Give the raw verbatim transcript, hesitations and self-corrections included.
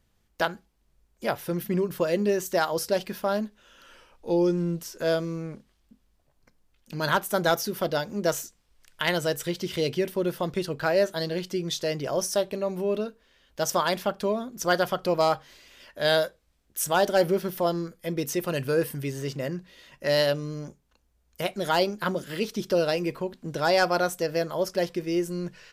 dann, ja, fünf Minuten vor Ende ist der Ausgleich gefallen. Und ähm, man hat es dann dazu verdanken, dass einerseits richtig reagiert wurde von Petro Kallas, an den richtigen Stellen die Auszeit genommen wurde. Das war ein Faktor. Ein zweiter Faktor war äh, zwei, drei Würfe vom M B C, von den Wölfen, wie sie sich nennen, ähm, hätten rein, haben richtig doll reingeguckt. Ein Dreier war das, der wäre ein Ausgleich gewesen.